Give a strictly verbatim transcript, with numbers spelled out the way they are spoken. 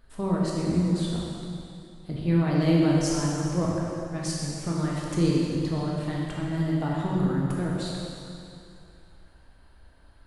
forest near Inglesville, and here I lay by the side of a brook, resting from my fatigue until I felt tormented by hunger and thirst.